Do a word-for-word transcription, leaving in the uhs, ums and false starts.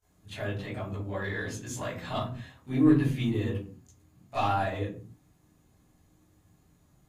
try to take on the Warriors is like, huh, we were defeated by